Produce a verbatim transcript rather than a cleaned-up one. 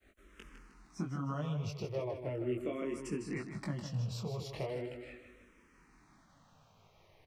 The Range developer revised his application source code